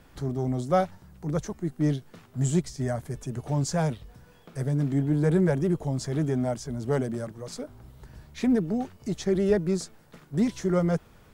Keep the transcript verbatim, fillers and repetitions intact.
oturduğunuzda burada çok büyük bir müzik ziyafeti, bir konser, efendim bülbüllerin verdiği bir konseri dinlersiniz. Böyle bir yer burası. Şimdi bu içeriye biz bir kilometre